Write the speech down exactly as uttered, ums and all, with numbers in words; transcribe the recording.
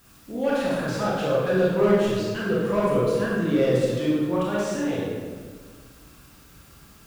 What have Casacho and the brooches and the proverbs and the airs to do with what I say?